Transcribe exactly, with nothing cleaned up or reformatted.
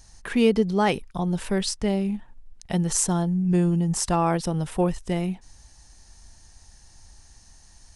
created light on the first day, and the sun, moon, and stars on the fourth day.